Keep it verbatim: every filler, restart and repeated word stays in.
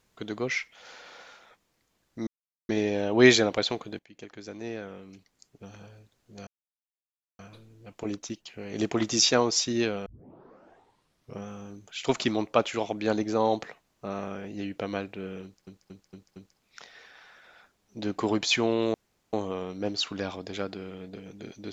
que de gauche. Mais euh, oui, j'ai l'impression que depuis quelques années, euh, euh, la, la politique euh, et les politiciens aussi, euh, euh, je trouve qu'ils montrent pas toujours bien l'exemple. Euh, il y a eu pas mal de, de corruption, euh, même sous l'ère déjà de, de, de- de